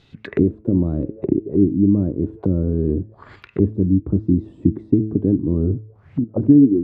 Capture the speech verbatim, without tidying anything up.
efter mig, i mig efter, efter lige præcis succes på den måde. Og slet ikke,